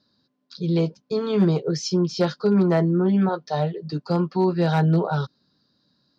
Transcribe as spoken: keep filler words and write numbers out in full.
Il est inhumé au cimetière communal monumental de Campo Verano à Rome.